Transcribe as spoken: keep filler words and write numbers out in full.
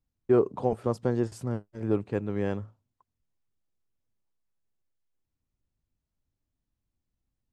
Yo, konferans penceresinden hallediyorum kendimi yani.